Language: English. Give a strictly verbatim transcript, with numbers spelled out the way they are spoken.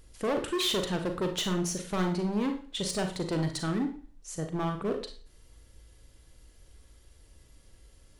"Thought we should have a good chance of finding you just after dinner time," said Margaret.